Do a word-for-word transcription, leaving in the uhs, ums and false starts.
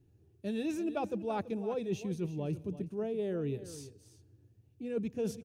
And it isn't about the black and white issues of life, but the gray areas. You know, because